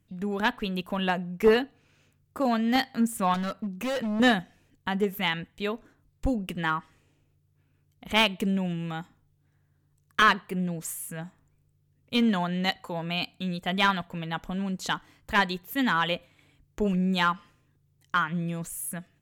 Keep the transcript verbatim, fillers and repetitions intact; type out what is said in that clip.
dura, quindi con la G, con un suono G-N, ad esempio pugna, regnum, agnus, e non come in italiano, come la pronuncia tradizionale, pugna, agnus.